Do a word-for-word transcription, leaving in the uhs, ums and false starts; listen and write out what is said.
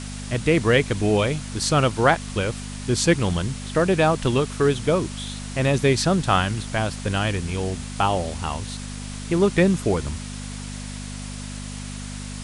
At daybreak, a boy, the son of Ratcliffe, the signalman, started out to look for his ghosts, and as they sometimes passed the night in the old fowl house, he looked in for them.